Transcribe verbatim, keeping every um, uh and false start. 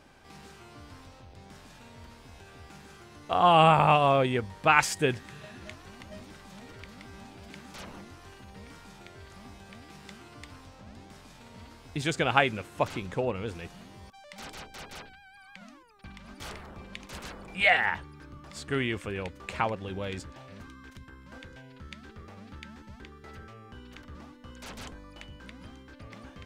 Oh, you bastard. He's just going to hide in the fucking corner, isn't he? Yeah! Screw you for your cowardly ways.